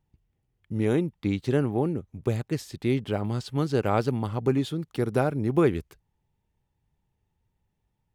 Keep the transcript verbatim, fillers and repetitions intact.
میٲنۍ ٹیچرن ووٚن بہٕ ہیکہٕ سٹیج ڈراماہس منٛز رازٕ مہابلی سنٛد کردار نبٲوتھ۔